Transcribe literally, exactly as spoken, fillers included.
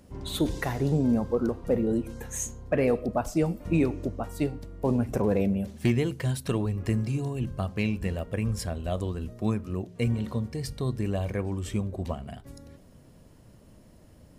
su cariño por los periodistas, preocupación y ocupación por nuestro gremio. Fidel Castro entendió el papel de la prensa al lado del pueblo en el contexto de la Revolución Cubana.